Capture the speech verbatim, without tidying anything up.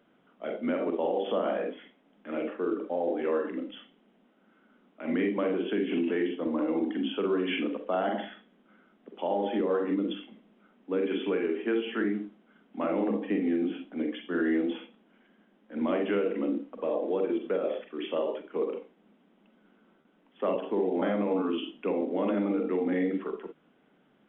I've met with all sides, and I've heard all the arguments. I made my decision based on my own consideration of the facts, the policy arguments, legislative history, my own opinions and experience, and my judgment about what is best for South Dakota. South Dakota landowners don't want eminent domain for